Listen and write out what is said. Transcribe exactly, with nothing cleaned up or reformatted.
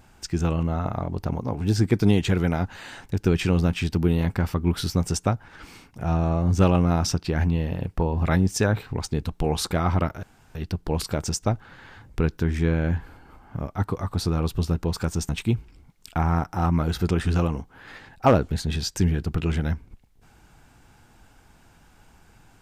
vždycky zelená, alebo tam, no vždycky, keď to nie je červená, tak to väčšinou značí, že to bude nejaká fakt luxusná cesta. A zelená sa tiahne po hraniciach, vlastne je to polská hra, je to polská cesta, pretože ako, ako sa dá rozpoznať polská cestnačky a, a majú svetlejšiu zelenú. Ale myslím, že s tým, že je to predĺžené.